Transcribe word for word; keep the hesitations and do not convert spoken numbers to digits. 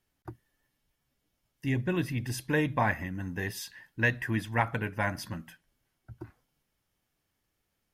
The ability displayed by him in this led to his rapid advancement.